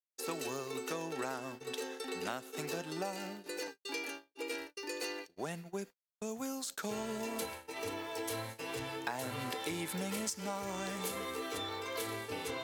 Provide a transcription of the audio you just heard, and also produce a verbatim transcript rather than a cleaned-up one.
the world go round, nothing but love. When whippoorwills call and evening is nigh,